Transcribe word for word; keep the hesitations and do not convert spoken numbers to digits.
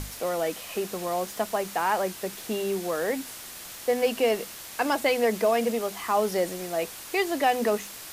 or like hate the world, stuff like that, like the key words, then they could, I'm not saying they're going to people's houses and be like, here's a gun, go sh-